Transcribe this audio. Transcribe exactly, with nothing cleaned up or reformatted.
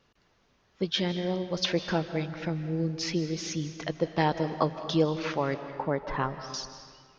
The general was recovering from wounds he received at the Battle of Guilford Courthouse.